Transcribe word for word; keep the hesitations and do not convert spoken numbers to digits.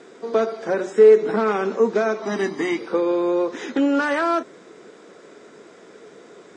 पत्थर से धान उगा कर देखो नया